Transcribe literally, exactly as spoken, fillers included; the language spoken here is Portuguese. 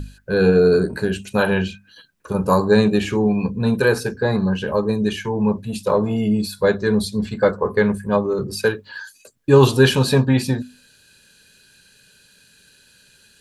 uh, que as personagens, portanto, alguém deixou, uma- não interessa quem, mas alguém deixou uma pista ali e isso vai ter um significado qualquer no final da, da série. Eles deixam sempre isso